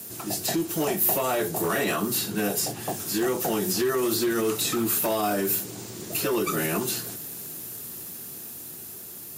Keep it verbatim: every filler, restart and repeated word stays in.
is two point five grams. That's zero point zero zero two five kilograms.